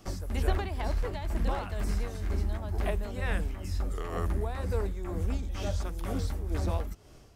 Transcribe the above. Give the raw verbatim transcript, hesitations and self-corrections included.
Did somebody help you guys to do but it, or did you, did you know how to at build it? At the end, uh, whether you reach some useful result